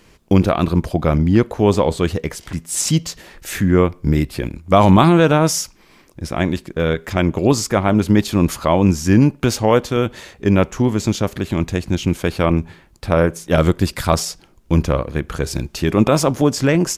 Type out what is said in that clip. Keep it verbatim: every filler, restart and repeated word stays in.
unter anderem Programmierkurse, auch solche explizit für Mädchen. Warum machen wir das? Ist eigentlich äh, kein großes Geheimnis. Mädchen und Frauen sind bis heute in naturwissenschaftlichen und technischen Fächern teils ja wirklich krass unterrepräsentiert. Und das, obwohl es längst